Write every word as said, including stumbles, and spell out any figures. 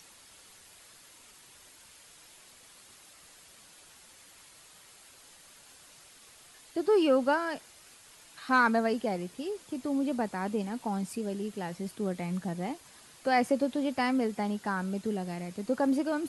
तो तू योगा, हाँ मैं वही कह रही थी कि तू मुझे बता देना कौन सी वाली क्लासेस तू अटेंड कर रहा है। तो ऐसे तो तुझे टाइम मिलता नहीं, काम में तू लगा रहता है, तो कम से कम